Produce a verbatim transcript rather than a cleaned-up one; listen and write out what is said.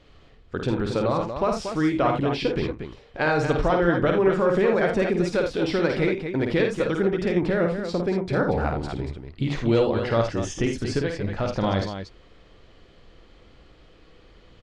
For ten percent off, plus free document shipping. As the primary breadwinner for our family, I've taken the steps to ensure that Kate and the kids, that they're going to be taken care of if something terrible happens to me. Each will or trust is state-specific and customized.